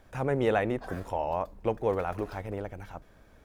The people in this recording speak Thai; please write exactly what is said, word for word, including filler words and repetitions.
ถ้าไม่มีอะไรนี่ผมขอรบกวนเวลาลูกค้าแค่นี้แล้วกันนะครับ